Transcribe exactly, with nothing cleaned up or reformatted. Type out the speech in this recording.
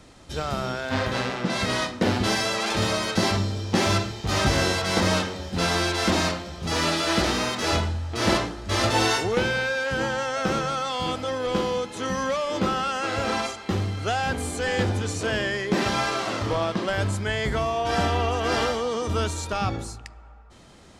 Let's make all the stops